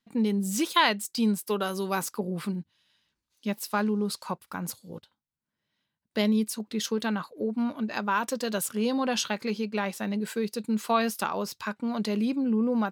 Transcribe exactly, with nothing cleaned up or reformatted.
hätten den Sicherheitsdienst oder sowas gerufen. Jetzt war Lulus Kopf ganz rot. Benny zog die Schulter nach oben und erwartete, dass Remo der Schreckliche gleich seine gefürchteten Fäuste auspacken und der lieben Lulu mal